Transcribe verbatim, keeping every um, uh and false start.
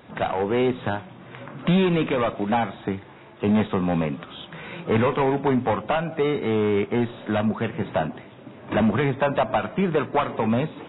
obesa, tiene que vacunarse en estos momentos. El otro grupo importante eh, es la mujer gestante. La mujer gestante a partir del cuarto mes